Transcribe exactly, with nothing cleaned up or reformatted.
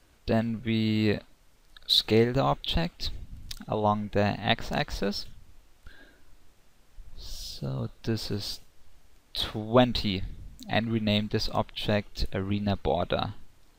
Then we scale the object along the x-axis. So this is twenty, and we name this object arena border.